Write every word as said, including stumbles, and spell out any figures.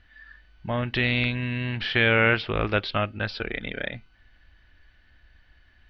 Mounting shares, well, that's not necessary anyway.